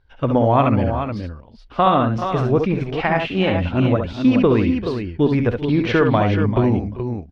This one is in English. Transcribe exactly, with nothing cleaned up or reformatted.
of Moana Minerals. Minerals. Hans, Hans is looking to cash in on what he believes will be the future mining boom. boom.